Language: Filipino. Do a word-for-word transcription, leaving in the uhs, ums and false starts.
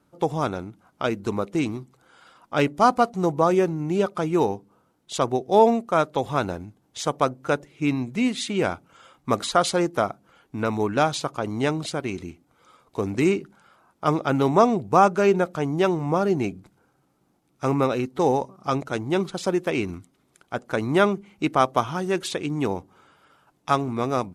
totohanan ay dumating, ay papatnubayan niya kayo sa buong katotohanan sapagkat hindi siya magsasalita na mula sa kanyang sarili, kundi ang anumang bagay na kanyang marinig, ang mga ito ang kanyang sasalitain at kanyang ipapahayag sa inyo ang mga